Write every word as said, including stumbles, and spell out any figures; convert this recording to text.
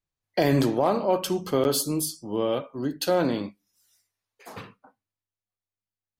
And one or two persons were returning.